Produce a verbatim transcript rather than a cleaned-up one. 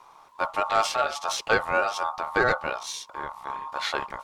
The producers, discoverers and developers of uh, the Sega